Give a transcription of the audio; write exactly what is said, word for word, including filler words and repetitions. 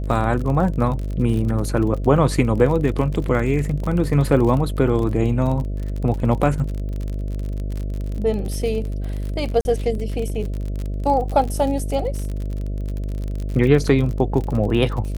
¿Para algo más? No, ni nos saluda. Bueno, si nos vemos de pronto por ahí de vez en cuando, sí nos saludamos, pero de ahí no, como que no pasa. De- sí, sí, pues es que es difícil. ¿Tú cuántos años tienes? Yo ya estoy un poco como viejo.